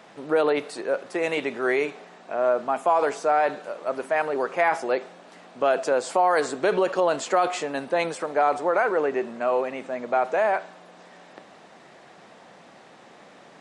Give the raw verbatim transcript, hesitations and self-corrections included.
really, to, uh, to any degree. Uh, my father's side of the family were Catholic, but as far as biblical instruction and things from God's Word, I really didn't know anything about that.